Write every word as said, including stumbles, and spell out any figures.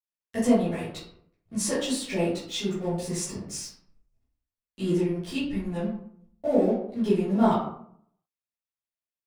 At any rate, in such a strait she would want assistance, either in keeping them or in giving them up.